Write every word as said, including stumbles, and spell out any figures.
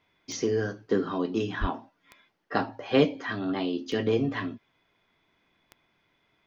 xưa từ hồi đi học, cặp hết thằng này cho đến thằng